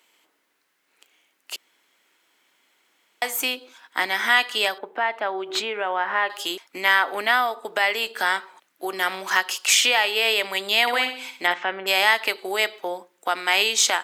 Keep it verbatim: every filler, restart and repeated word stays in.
Mfanyakazi ana haki ya kupata ujira wa haki na unaokubalika, unamhakikishia yeye mwenyewe na familia yake kuwepo kwa maisha